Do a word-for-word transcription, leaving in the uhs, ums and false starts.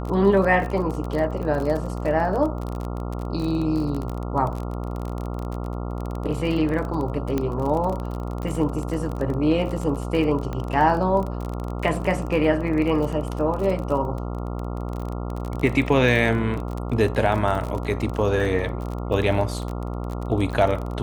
un lugar que ni siquiera te lo habías esperado y wow, ese libro como que te llenó, te sentiste súper bien, te sentiste identificado, casi casi querías vivir en esa historia y todo. ¿Qué tipo de, de trama o qué tipo de podríamos ubicar tu